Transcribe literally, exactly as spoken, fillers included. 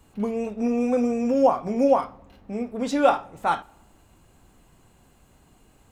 มึงมึงมึงมั่วมึงมั่วมึงกูไม่เชื่อไอ้สัตว์